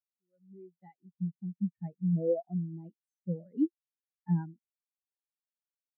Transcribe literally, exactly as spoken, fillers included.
remove that, you can concentrate more on Nate's story. Um,